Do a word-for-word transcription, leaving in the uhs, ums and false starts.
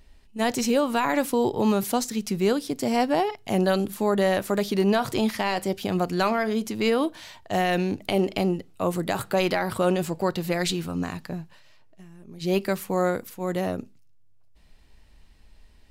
Nou, het is heel waardevol om een vast ritueeltje te hebben. En dan voor de, voordat je de nacht ingaat, heb je een wat langer ritueel. Um, en, en overdag kan je daar gewoon een verkorte versie van maken. Uh, maar zeker voor, voor de